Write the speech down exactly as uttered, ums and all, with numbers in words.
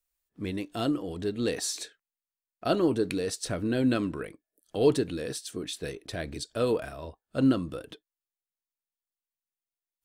meaning unordered list. Unordered lists have no numbering. Ordered lists, for which the tag is O L, are numbered.